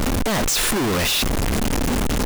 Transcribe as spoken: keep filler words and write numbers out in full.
That's foolish.